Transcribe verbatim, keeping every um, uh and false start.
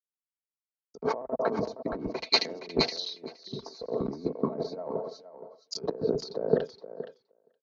The far could speak, careless, so leave myself, the desert's dead.